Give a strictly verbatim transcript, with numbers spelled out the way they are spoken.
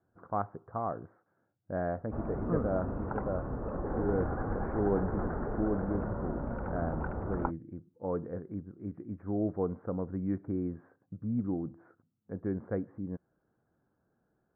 classic cars. Uh, I think he did, he did a he did a, a show on four years ago um, where he he, on, he he he drove on some of the U K's B roads and doing sightseeing.